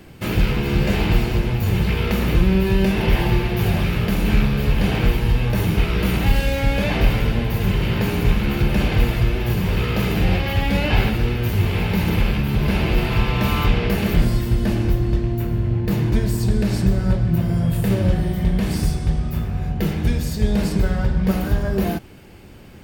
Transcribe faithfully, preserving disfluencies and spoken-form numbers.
This is not my life.